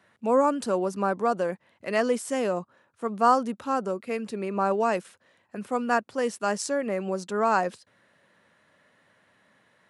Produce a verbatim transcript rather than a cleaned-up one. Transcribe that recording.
Moronto was my brother, and Eliseo from Val di Pardo came to me my wife, and from that place thy surname was derived.